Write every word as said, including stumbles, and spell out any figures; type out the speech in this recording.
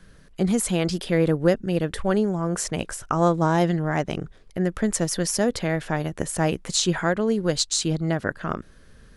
In his hand he carried a whip made of twenty long snakes, all alive and writhing, and the princess was so terrified at the sight that she heartily wished she had never come.